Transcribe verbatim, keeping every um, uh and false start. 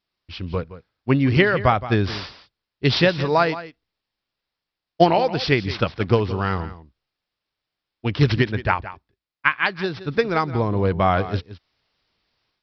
But when you hear about this, it sheds a light on all the shady stuff that goes around when kids are getting adopted. I, I just, the thing that I'm blown away by is